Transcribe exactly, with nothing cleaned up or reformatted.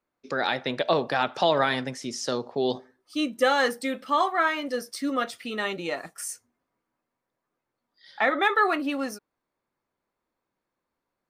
I think, oh god, Paul Ryan thinks he's so cool. He does, dude. Paul Ryan does too much P ninety X. I remember when he was